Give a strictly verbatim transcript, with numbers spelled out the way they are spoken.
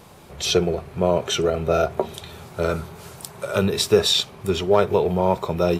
similar marks around there, um, and it's this. There's a white little mark on there.